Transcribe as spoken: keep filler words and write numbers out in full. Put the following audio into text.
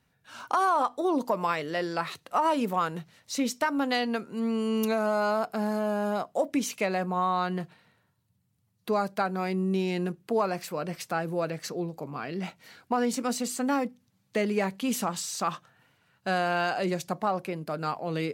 Aa, ulkomaille lähtö, aivan. Siis tämmöinen mm, äh, äh, opiskelemaan tuota noin niin puoleksi vuodeksi tai vuodeksi ulkomaille. Mä olin semmoisessa näyttelijäkisassa, äh, josta palkintona oli